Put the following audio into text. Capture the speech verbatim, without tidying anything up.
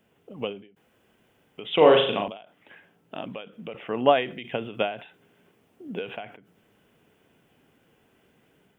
whether the, the source and all that. Uh, but but for light, because of that, the fact that